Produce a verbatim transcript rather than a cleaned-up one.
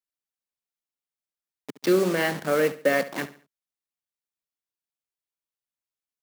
The two men hurried back and